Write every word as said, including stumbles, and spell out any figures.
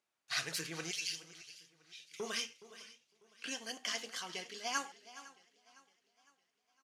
อ่านหนังสือพิมพ์วันนี้รู้ไหมเรื่องนั้นกลายเป็นข่าวใหญ่ไปแล้ว